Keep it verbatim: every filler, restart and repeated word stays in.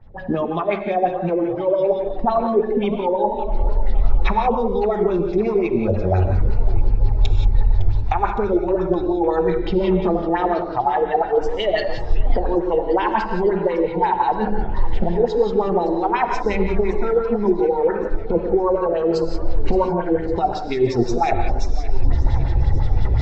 You know, Micah, you know, Joel, tell the people how the Lord was dealing with them. After the word of the Lord came from Malachi, that was it. That was the last word they had. And this was one of the last things they heard from the Lord before those four hundred plus years of silence.